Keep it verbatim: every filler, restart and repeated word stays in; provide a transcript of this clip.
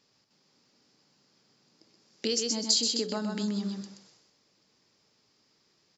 песня чики бамбини